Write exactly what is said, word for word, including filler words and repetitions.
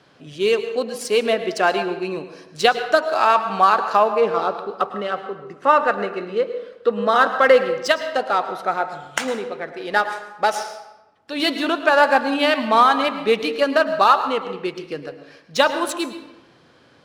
ये खुद से मैं बेचारी हो गई हूं। जब तक आप मार खाओगे हाथ को अपने आप को दिफा करने के लिए तो मार पड़ेगी, जब तक आप उसका हाथ यूं नहीं पकड़ते। इनफ, बस। तो ये जरूरत पैदा करनी है माँ ने बेटी के अंदर, बाप ने अपनी बेटी के अंदर। जब उसकी